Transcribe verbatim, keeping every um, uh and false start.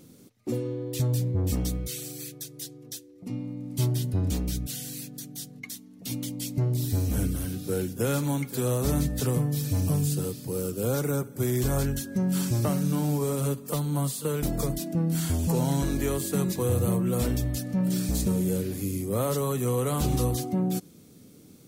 En el verde monte adentro no se puede respirar. Las nubes están más cerca, con Dios se puede hablar. Soy el jíbaro llorando.